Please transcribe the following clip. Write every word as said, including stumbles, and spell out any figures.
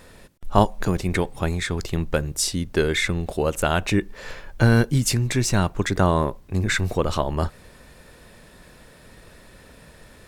好，各位听众，欢迎收听本期的生活杂志。呃，疫情之下，不知道您生活的好吗？